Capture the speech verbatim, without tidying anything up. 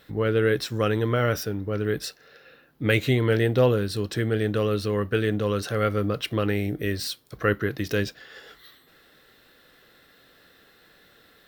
whether it's running a marathon, whether it's making a million dollars or two million dollars or a billion dollars, however much money is appropriate these days.